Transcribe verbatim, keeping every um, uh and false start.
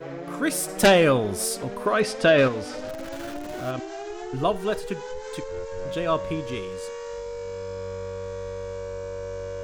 Chris Tales, or Christ Tales. Um, love letter to, to J R P Gs.